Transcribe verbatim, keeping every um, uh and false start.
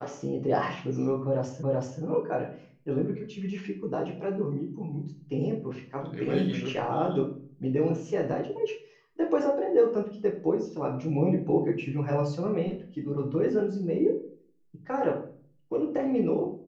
assim, entre aspas, o meu coração, coração, cara, eu lembro que eu tive dificuldade para dormir por muito tempo, eu ficava Eu bem imagino, angustiado, me deu ansiedade, mas depois aprendeu, tanto que depois, sei lá, de um ano e pouco, eu tive um relacionamento que durou dois anos e meio, e, cara, quando terminou,